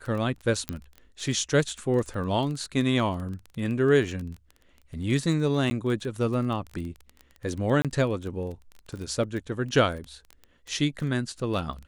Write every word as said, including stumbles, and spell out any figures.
Kerlite vestment, she stretched forth her long skinny arm in derision, and using the language of the Lenape as more intelligible to the subject of her jibes, she commenced aloud.